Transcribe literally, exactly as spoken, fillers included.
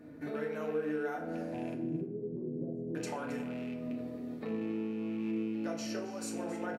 Right now where you're at, your target. God, show us where we might